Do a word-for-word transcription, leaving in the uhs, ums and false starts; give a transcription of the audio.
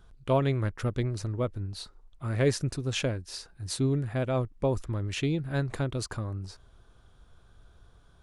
Donning my trappings and weapons, I hastened to the sheds and soon had out both my machine and Kantor's cons.